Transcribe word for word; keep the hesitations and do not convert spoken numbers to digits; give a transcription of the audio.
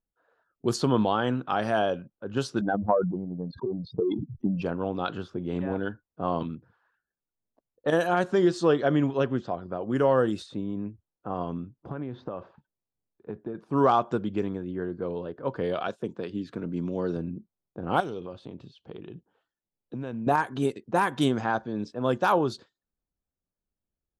With some of mine, I had, uh, just the Nembhard game against Golden State in general, not just the game Yeah. winner, um and I think it's like I mean, like we've talked about, we'd already seen, um, plenty of stuff it it throughout the beginning of the year to go like, "Okay, I think that he's gonna be more than than either of us anticipated." And then that ga that game happens, and, like, that was